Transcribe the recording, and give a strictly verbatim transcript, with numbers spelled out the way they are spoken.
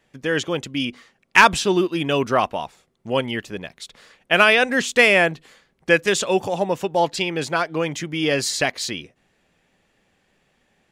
There's going to be absolutely no drop-off one year to the next. And I understand that this Oklahoma football team is not going to be as sexy